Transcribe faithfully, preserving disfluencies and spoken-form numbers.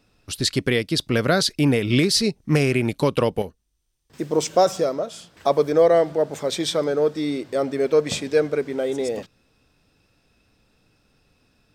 της κυπριακής πλευράς είναι λύση με ειρηνικό τρόπο. Η προσπάθεια μας από την ώρα που αποφασίσαμε ότι η αντιμετώπιση δεν πρέπει να είναι